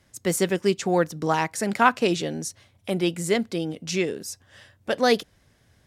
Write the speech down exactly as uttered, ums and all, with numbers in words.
specifically towards blacks and Caucasians, and exempting Jews. But, like,